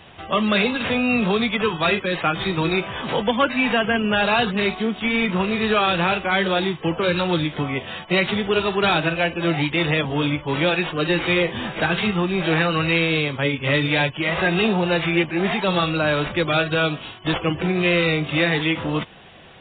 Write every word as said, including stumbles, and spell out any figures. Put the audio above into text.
और महेंद्र सिंह धोनी की जो वाइफ है साक्षी धोनी, वो बहुत ही ज्यादा नाराज है क्योंकि धोनी के जो आधार कार्ड वाली फोटो है ना वो लीक हो गई। तो एक्चुअली पूरा का पूरा आधार कार्ड का जो डिटेल है वो लीक हो गया और इस वजह से साक्षी धोनी जो है उन्होंने भाई कह दिया कि ऐसा नहीं होना चाहिए, प्रिवेसी का मामला है। उसके बाद जिस कंपनी ने किया है लीक वो